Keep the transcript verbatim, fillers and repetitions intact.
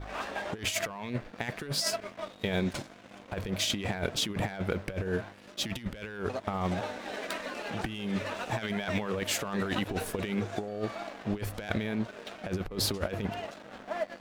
very strong actress, and I think she had she would have a better she would do better um, being having that more like stronger equal footing role with Batman, as opposed to where I think